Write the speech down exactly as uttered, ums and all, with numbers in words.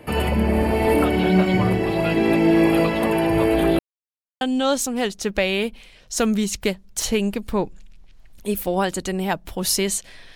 Der er noget som helst tilbage, som vi skal tænke på i forhold til den her proces,